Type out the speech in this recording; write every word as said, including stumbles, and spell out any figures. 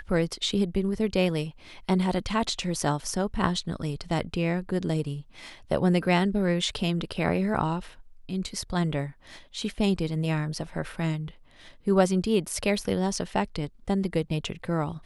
Blackbirds she had been with her daily, and had attached herself so passionately to that dear good lady, that when the grand barouche came to carry her off into splendor, she fainted in the arms of her friend, who was indeed scarcely less affected than the good-natured girl.